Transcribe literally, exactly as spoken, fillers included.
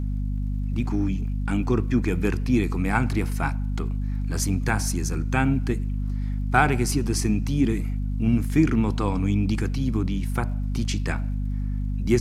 di cui, ancor più che avvertire come altri ha fatto la sintassi esaltante, pare che sia da sentire un fermo tono indicativo di fatticità,